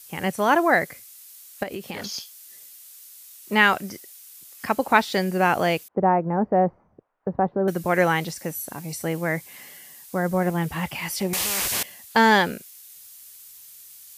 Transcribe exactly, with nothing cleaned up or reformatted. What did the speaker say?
You can. It's a lot of work, but you can. Yes. Now, a couple questions about like the diagnosis, especially with the borderline, just because obviously we're we're a borderline podcast over here. Um,